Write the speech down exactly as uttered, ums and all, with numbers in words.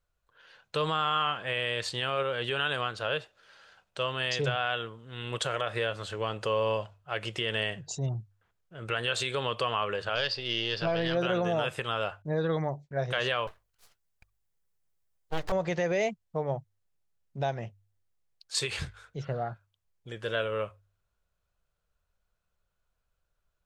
Toma, eh, señor eh, John Alemán, ¿sabes? Tome Sí, tal, muchas gracias, no sé cuánto, aquí tiene. sí. En plan, yo así como tú amable, ¿sabes? Y esa Claro, y peña el en otro plan de no como, decir nada. el otro como, gracias. Callao. Es como que te ve, como, dame, Sí, y se va. literal, bro.